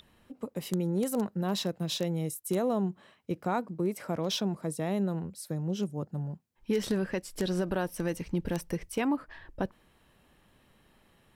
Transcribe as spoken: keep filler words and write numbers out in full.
Феминизм — наши отношения с телом и как быть хорошим хозяином своему животному. Если вы хотите разобраться в этих непростых темах, подписывайтесь